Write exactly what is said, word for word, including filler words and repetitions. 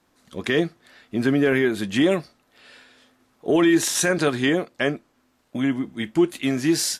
Okay, in the middle here is the gear. All is centered here, and we we put in this